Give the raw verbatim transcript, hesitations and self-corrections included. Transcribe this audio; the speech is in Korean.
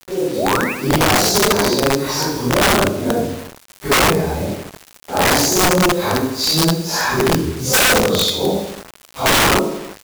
이 말씀을 가지는 가장 분명한 것은 교회 안에 말씀을 가르치는 자들이 있어야 할 것이고, 바로